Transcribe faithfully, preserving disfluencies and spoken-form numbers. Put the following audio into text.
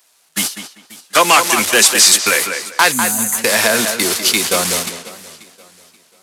Come acting best, this is play. I'd like to help you, kid, on